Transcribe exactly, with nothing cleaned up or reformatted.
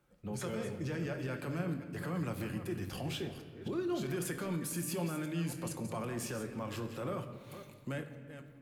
Donc, vous savez, il euh, y, y, y, y a quand même la vérité des tranchées. Oui, non. Je veux dire, c'est comme si, si on analyse, parce qu'on parlait ici avec Marjo tout à l'heure, mais